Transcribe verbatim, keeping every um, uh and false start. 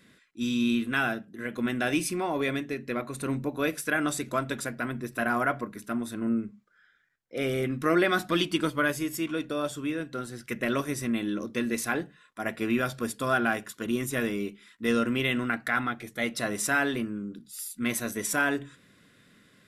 Y nada, recomendadísimo. Obviamente te va a costar un poco extra. No sé cuánto exactamente estará ahora porque estamos en un en problemas políticos, por así decirlo, y todo ha subido. Entonces, que te alojes en el Hotel de Sal para que vivas pues toda la experiencia de, de dormir en una cama que está hecha de sal, en s- mesas de sal,